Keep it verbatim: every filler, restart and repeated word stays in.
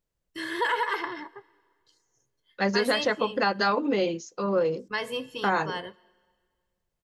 Mas eu Mas já tinha enfim, comprado há um mês. Oi, mas enfim, fale. Clara.